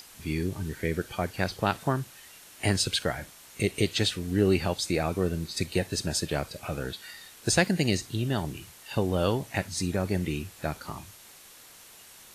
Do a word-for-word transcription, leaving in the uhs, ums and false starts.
review on your favorite podcast platform, and subscribe. It, it just really helps the algorithm to get this message out to others. The second thing is email me, hello at z dog m d dot com.